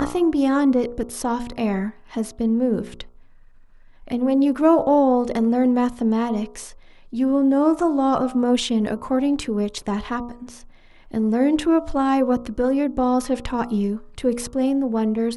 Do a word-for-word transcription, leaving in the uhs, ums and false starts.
Nothing beyond it but soft air has been moved. And when you grow old and learn mathematics, you will know the law of motion according to which that happens, and learn to apply what the billiard balls have taught you to explain the wonders